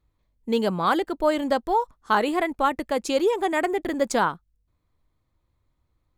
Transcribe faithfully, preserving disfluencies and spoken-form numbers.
நீங்க மாலுக்கு போயிருந்தப்போ ஹரிஹரன் பாட்டுக் கச்சேரி அங்க நடந்துட்டு இருந்துச்சா?